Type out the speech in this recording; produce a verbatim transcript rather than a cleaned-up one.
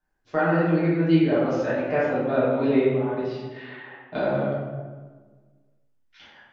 فعلا لقيته بيجيب نتيجة، بس يعني كسل بقى، نقول ايه معلش. آه